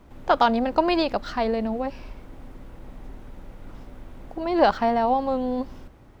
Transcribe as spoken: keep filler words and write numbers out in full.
แต่ตอนนี้มันก็ไม่ดีกับใครเลยนะเว้ยกูไม่เหลือใครแล้วอะมึง